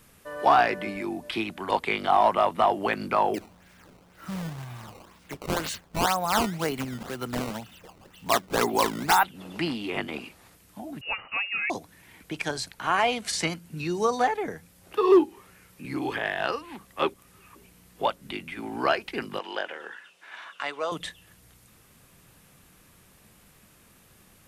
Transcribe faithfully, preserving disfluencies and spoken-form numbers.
Why do you keep looking out of the window? Because while I'm waiting for the mail. But there will not be any. Oh, oh, because I've sent you a letter. Oh, you have? Uh, what did you write in the letter? I wrote,